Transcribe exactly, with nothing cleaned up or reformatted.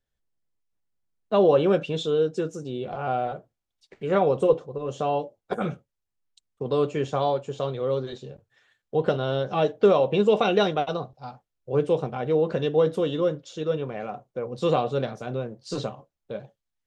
那我因为平时就自己呃，比如像我做土豆烧，土豆去烧去烧牛肉这些，我可能啊，对啊，我平时做饭量一般都很大，我会做很大，就我肯定不会做一顿吃一顿就没了，对我至少是两三顿至少，对。